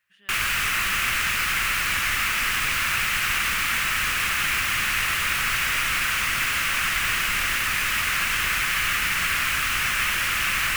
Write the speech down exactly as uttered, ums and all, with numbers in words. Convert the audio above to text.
就是